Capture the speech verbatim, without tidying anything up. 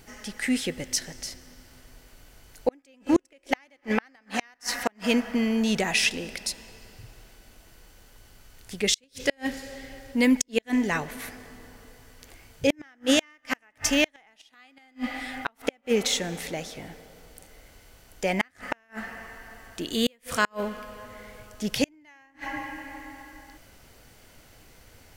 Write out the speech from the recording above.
die Küche betritt und den gut gekleideten Mann am Herd von hinten niederschlägt. Die Geschichte nimmt ihren Lauf. Immer mehr Charaktere erscheinen auf der Bildschirmfläche. Der Nachbar, die Ehefrau, die Kinder,